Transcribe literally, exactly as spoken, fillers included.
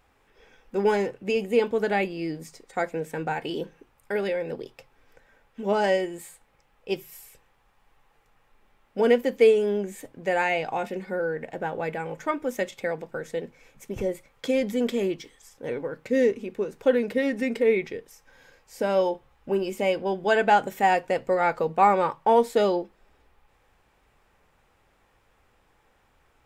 The one, the example that I used talking to somebody earlier in the week was, if one of the things that I often heard about why Donald Trump was such a terrible person is because kids in cages. There were kid, he was putting kids in cages. So when you say, well, what about the fact that Barack Obama also